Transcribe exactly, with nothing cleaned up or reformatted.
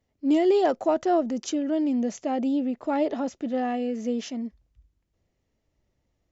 Nearly a quarter of the children in the study required hospitalization.